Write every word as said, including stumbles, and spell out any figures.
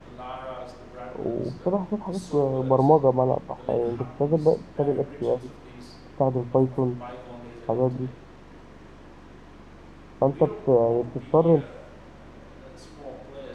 وشبه شوية حاجات برمجة بمعنى أصح يعني، بتستخدم بقى بتستخدم إس كيو إل، بتستخدم بايثون، الحاجات دي. فأنت بت يعني بتضطر